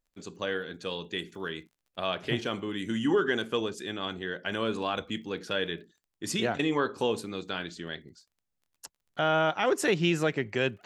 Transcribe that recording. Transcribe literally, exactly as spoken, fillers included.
defensive player until day three. Uh, Kayshon Boutte, who you were going to fill us in on here, I know has a lot of people excited. Is he yeah. anywhere close in those dynasty rankings? Uh, I would say he's like a good